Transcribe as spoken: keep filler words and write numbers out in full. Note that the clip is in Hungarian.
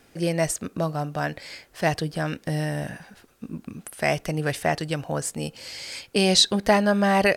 Én ezt magamban fel tudjam ö, fejteni, vagy fel tudjam hozni. És utána már